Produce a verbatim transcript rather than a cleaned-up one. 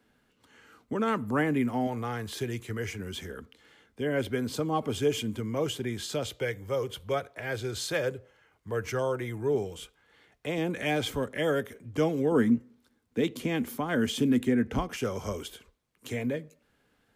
We're not branding all nine city commissioners here. There has been some opposition to most of these suspect votes, but as is said, majority rules. And as for Eric, don't worry, they can't fire syndicated talk show host, can they?